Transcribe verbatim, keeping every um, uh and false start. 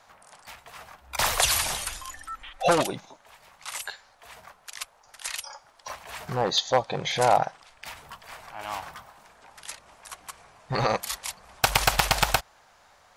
Holy fuck. Nice fucking shot. I know.